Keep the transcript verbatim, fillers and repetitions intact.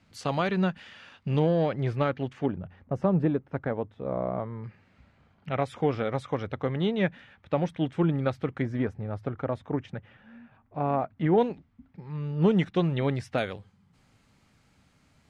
Самарина, но не знают Лутфуллина. На самом деле это такая вот э, расхожее, расхожее такое мнение, потому что Лутфуллин не настолько известный, не настолько раскрученный. А, и он, ну, никто на него не ставил.